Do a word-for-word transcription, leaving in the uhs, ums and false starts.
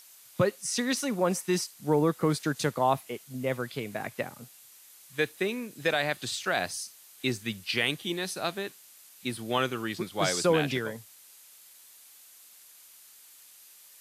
But seriously, once this roller coaster took off, it never came back down. The thing that I have to stress is the jankiness of it is one of the reasons why it was so magical. Endearing.